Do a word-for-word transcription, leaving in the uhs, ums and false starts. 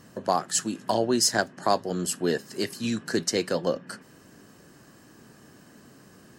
box we always have problems with if you could take a look.